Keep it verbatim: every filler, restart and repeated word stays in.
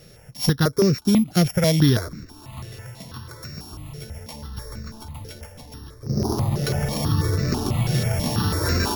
εκατό στην Αυστραλία.